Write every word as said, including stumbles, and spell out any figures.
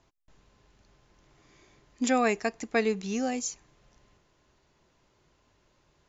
джой как ты полюбилась